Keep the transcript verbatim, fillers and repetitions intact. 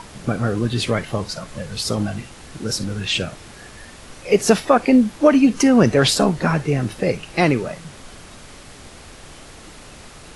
My, my religious right folks out there, there's so many that listen to this show. It's a fucking, what are you doing? They're so goddamn fake. Anyway.